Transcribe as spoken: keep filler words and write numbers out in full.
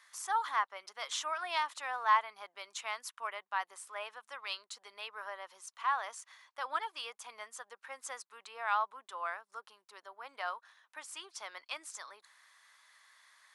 So happened that shortly after Aladdin had been transported by the slave of the ring to the neighborhood of his palace, that one of the attendants of the Princess Buddir al-Buddoor, looking through the window, perceived him and instantly